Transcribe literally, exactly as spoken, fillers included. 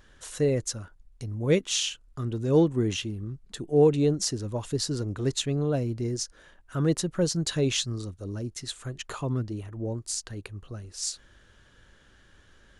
theatre, in which, under the old regime, to audiences of officers and glittering ladies, amateur presentations of the latest French comedy had once taken place.